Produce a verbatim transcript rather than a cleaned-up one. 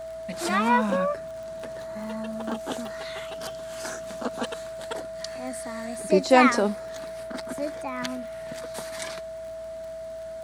Good dog. I'm sorry. Sit Be gentle. Down. Sit down.